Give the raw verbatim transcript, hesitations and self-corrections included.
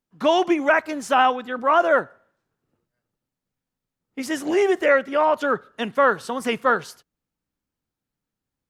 Go be reconciled with your brother. He says, leave it there at the altar and first. Someone say first.